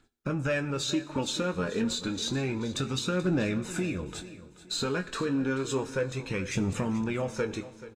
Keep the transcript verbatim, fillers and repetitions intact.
and then the S Q L Server instance name into the server name field. Select Windows Authentication from the Authentic